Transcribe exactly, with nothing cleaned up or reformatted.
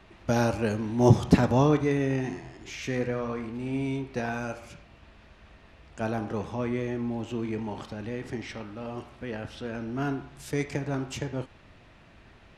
بر محتوای شعر آیینی در قلمروهای موضوعی مختلف انشالله بیفزایند. من فکر کردم چه به